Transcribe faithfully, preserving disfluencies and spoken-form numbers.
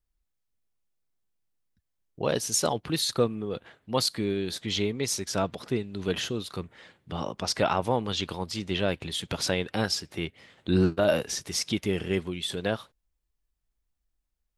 Ouais, c'est ça. En plus, comme euh, moi, ce que ce que j'ai aimé, c'est que ça a apporté une nouvelle chose, comme bah, parce qu'avant, moi, j'ai grandi déjà avec les Super Saiyan un, c'était là, c'était ce qui était révolutionnaire.